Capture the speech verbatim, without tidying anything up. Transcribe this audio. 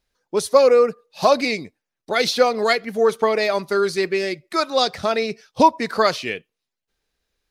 was photoed hugging Bryce Young right before his pro day on Thursday, being like, good luck, honey. Hope you crush it.